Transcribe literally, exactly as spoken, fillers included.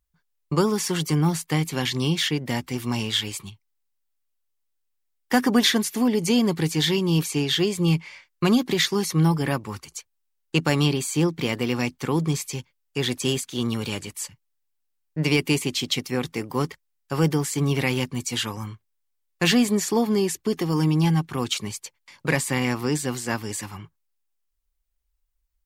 было суждено стать важнейшей датой в моей жизни. Как и большинству людей на протяжении всей жизни, мне пришлось много работать и по мере сил преодолевать трудности и житейские неурядицы. две тысячи четвёртый год выдался невероятно тяжелым. Жизнь словно испытывала меня на прочность, бросая вызов за вызовом.